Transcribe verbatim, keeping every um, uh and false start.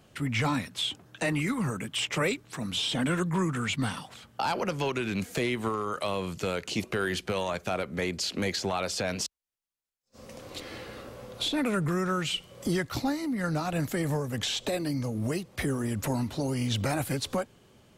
Giants. And you heard it straight from Senator Gruder's mouth. I would have voted in favor of the Keith Berry's bill. I thought it made makes a lot of sense. Senator Gruders, you claim you're not in favor of extending the wait period for employees' benefits, but